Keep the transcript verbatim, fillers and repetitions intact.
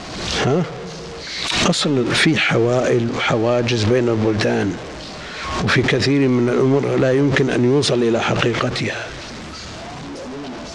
ها؟ أصل في حوائل وحواجز بين البلدان، وفي كثير من الأمور لا يمكن أن يوصل إلى حقيقتها.